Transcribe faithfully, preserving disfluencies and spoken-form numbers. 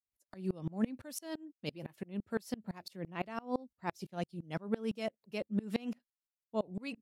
Are you a morning person? Maybe an afternoon person? Perhaps you're a night owl? Perhaps you feel like you never really get get moving? Well, re